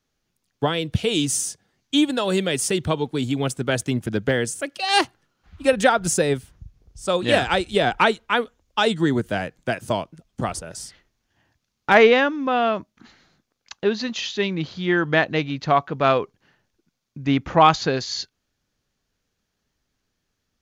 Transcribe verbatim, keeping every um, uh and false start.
Ryan Pace, even though he might say publicly he wants the best thing for the Bears, it's like, eh, you got a job to save. So yeah, yeah I yeah I I I agree with that that thought process. I am. Uh, it was interesting to hear Matt Nagy talk about the process